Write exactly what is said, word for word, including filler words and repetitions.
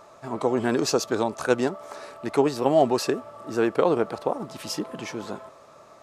Encore une année où ça se présente très bien. Les choristes vraiment ont bossé. Ils avaient peur de répertoire difficile, des choses